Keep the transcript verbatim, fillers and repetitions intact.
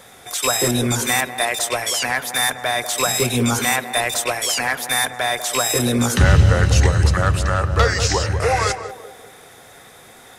Swag, digging my snapback swag, snap, snapback swag, digging my snapback swag, snap, snapback swag, digging my snapback swag, snap, snapback swag.